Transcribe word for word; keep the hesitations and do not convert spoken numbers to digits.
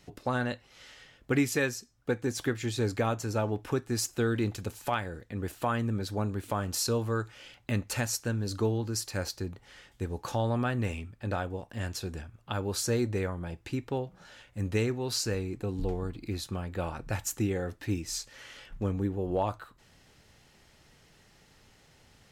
planet. But he says, but the scripture says, God says, I will put this third into the fire and refine them as one refines silver and test them as gold is tested. They will call on my name and I will answer them. I will say they are my people and they will say the Lord is my God. That's the air of peace when we will walk